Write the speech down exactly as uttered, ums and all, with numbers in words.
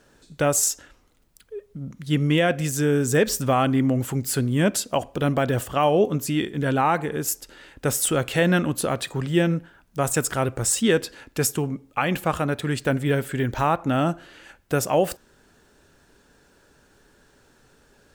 dass je mehr diese Selbstwahrnehmung funktioniert, auch dann bei der Frau, und sie in der Lage ist, das zu erkennen und zu artikulieren, was jetzt gerade passiert, desto einfacher natürlich dann wieder für den Partner, das auf